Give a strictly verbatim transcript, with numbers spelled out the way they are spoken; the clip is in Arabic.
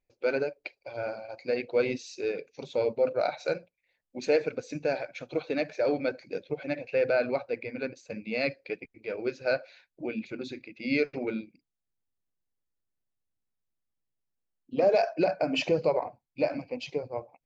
في بلدك ه- هتلاقي كويس، آه، فرصة بره أحسن. وسافر، بس أنت مش هتروح هناك. أول ما تل- تروح هناك هتلاقي بقى الواحدة الجميلة مستنياك تتجوزها، والفلوس الكتير وال... لا لا لا، مش كده طبعا، لا ما كانش كده طبعا.